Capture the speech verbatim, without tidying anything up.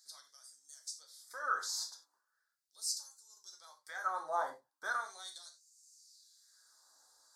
talk about him next. But first, let's talk a little bit about BetOnline. BetOnline.